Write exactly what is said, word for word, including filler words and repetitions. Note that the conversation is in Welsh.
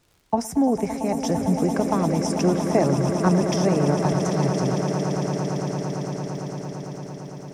Os modd i chi edrych yn fwy gofalus drwy'r ffilm am y dre o ar y teledu.